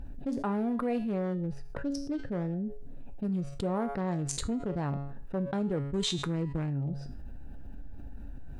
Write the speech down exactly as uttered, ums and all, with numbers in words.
His iron gray hair was crisply curling, and his dark eyes twinkled out from under bushy gray brows.